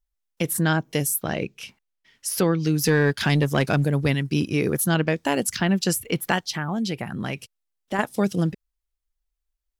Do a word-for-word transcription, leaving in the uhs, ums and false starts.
It's not this like sore loser kind of like, I'm going to win and beat you. It's not about that. It's kind of just, it's that challenge again. Like that fourth Olympic